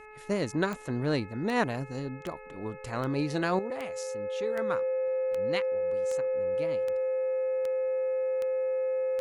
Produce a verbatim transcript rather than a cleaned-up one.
If there's nothing really the matter, the doctor will tell him he's an old ass and cheer him up, and that will be something gained.